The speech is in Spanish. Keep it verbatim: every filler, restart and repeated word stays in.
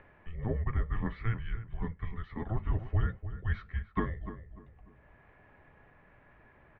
El nombre de la serie durante el desarrollo fue Whiskey Tango.